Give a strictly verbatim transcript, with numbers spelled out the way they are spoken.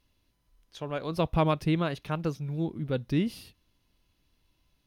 schon bei uns auch ein paar Mal Thema. Ich kannte es nur über dich.